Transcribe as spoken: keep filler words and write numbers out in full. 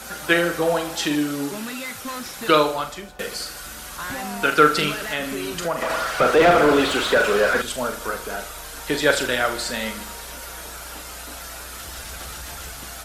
they're going to go on Tuesdays, the thirteenth and the twentieth. But they haven't released their schedule yet. I just wanted to correct that. Because yesterday I was saying